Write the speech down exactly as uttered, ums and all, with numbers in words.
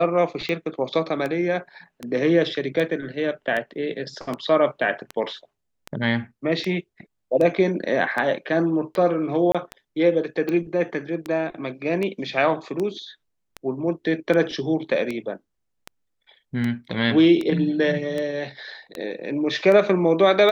بيتصرف في شركة وساطة مالية، اللي هي الشركات اللي هي بتاعت إيه السمسرة بتاعت البورصة. تمام. ماشي. ولكن آه، كان مضطر إن هو يقبل التدريب ده. التدريب ده مجاني، مش هياخد فلوس، ولمدة ثلاث شهور تقريبا. مم. تمام. والمشكلة في الموضوع ده